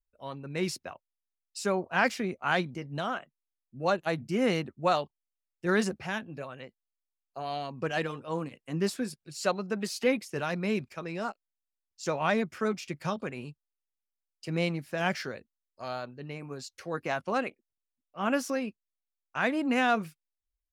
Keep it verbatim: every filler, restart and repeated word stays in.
on the mace belt. So actually I did not. What I did, well, there is a patent on it, um, but I don't own it. And this was some of the mistakes that I made coming up. So I approached a company to manufacture it. Um, the name was Torque Athletic. Honestly, I didn't have